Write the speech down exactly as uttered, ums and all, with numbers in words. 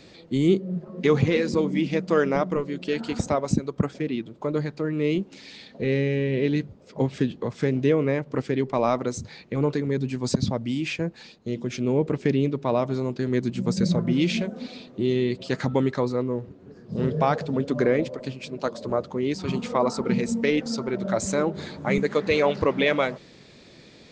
E eu resolvi retornar para ouvir o que, que estava sendo proferido. Quando eu retornei, é, ele ofendeu, né, proferiu palavras, eu não tenho medo de você, sua bicha, e continuou proferindo palavras, eu não tenho medo de você, sua bicha, e que acabou me causando um impacto muito grande, porque a gente não está acostumado com isso. A gente fala sobre respeito, sobre educação, ainda que eu tenha um problema